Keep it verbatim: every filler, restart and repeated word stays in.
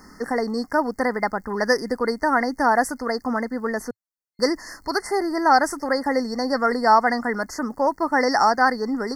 நீக்க உத்தரவிடப்பட்டுள்ளது. இதுகுறித்து அனைத்து அரசு துறைக்கும் அனுப்பியுள்ள சுற்றறிக்கையில் புதுச்சேரியில் அரசு துறைகளில் இணைய வழி ஆவணங்கள் மற்றும் கோப்புகளில் ஆதார் எண் வெளி